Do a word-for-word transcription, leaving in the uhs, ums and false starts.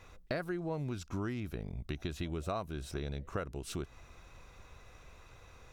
Everyone was grieving because he was obviously an incredible Swiss.